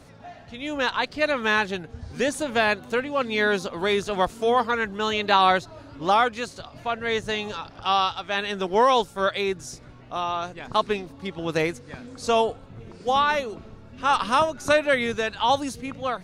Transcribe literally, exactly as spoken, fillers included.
Can you imagine? I can't imagine this event, thirty-one years, raised over four hundred million dollars, largest fundraising uh, event in the world for AIDS, uh, yes. helping people with AIDS. Yes. So why, how, how excited are you that all these people are